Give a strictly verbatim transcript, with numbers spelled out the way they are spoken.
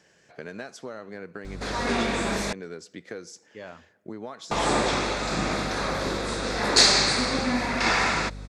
And that's where I'm going to bring into this, because yeah, we watched the show.